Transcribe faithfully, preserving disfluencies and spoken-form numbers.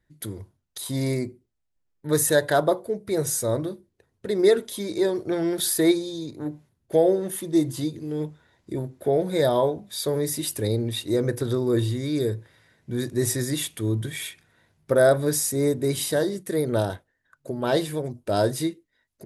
que você acaba compensando. Primeiro que eu, eu não sei o quão fidedigno e o quão real são esses treinos e a metodologia do- desses estudos para você deixar de treinar com mais vontade